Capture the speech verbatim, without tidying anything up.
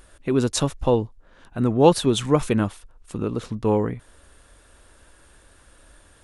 It was a tough pull, and the water was rough enough for the little dory.